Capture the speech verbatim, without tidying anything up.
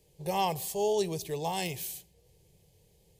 God fully with your life.